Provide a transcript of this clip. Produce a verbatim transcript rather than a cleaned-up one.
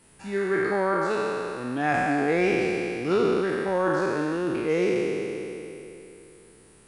Hugh records it in Matthew eight. Luke records it in Luke eight.